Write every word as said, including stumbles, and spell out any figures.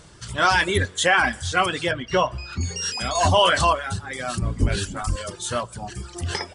You know, I need a challenge, something to get me going. You know, oh, hold it, hold it. I got no better time. I have a cell phone.